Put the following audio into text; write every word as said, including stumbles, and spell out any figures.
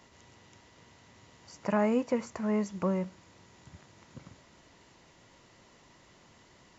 строительство избы